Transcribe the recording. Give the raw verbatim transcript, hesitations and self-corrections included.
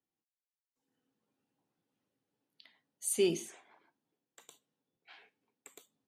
sis.